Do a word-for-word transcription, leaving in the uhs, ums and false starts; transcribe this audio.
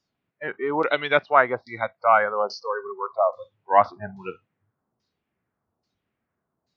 it, it would. I mean, that's why I guess he had to die. Otherwise, the story would have worked out. Like Ross and him would have